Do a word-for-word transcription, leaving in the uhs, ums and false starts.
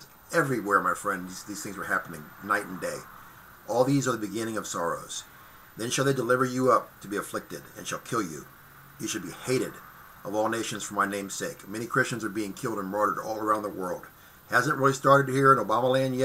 everywhere, my friend, these, these things were happening night and day. All these are the beginning of sorrows. Then shall they deliver you up to be afflicted, and shall kill you. You shall be hated of all nations for my name's sake. Many Christians are being killed and martyred all around the world. Hasn't really started here in Obama land yet.